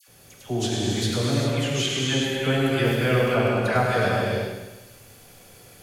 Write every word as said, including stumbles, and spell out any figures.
που συζητήσαμε ίσως είναι πιο ενδιαφέροντα από κάθε